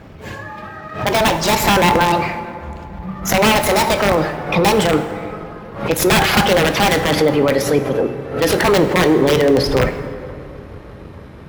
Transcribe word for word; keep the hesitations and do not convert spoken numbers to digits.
But they're like just on that line. So while it's an ethical conundrum, it's not fucking a retarded person if you were to sleep with them. This will come important later in the story.